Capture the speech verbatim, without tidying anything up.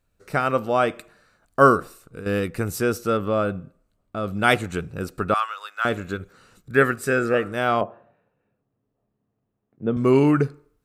kind of like Earth. It consists of uh, of nitrogen. It's predominantly nitrogen. The difference is right now, the moon